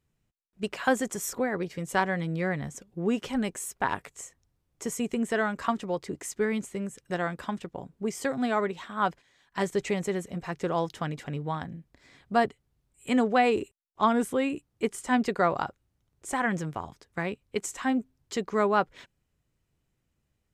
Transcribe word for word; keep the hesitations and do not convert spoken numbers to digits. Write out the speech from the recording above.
because it's a square between Saturn and Uranus, we can expect to see things that are uncomfortable, to experience things that are uncomfortable. We certainly already have, as the transit has impacted all of twenty twenty-one. But in a way, honestly, it's time to grow up. Saturn's involved, right? It's time to grow up.